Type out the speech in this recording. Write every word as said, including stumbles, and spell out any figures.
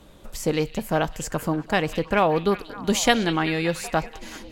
upp sig lite för att det ska funka riktigt bra. Och då, då känner man ju just att